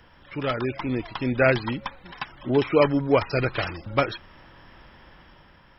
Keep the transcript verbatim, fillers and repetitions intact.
turare su ne cikin daji wasu abubuwa sadaka ne